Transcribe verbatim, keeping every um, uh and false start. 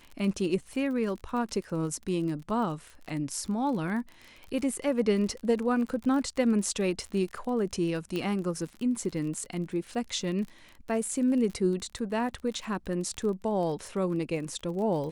anti-ethereal particles being above and smaller, it is evident that one could not demonstrate the equality of the angles of incidence and reflection by similitude to that which happens to a ball thrown against a wall.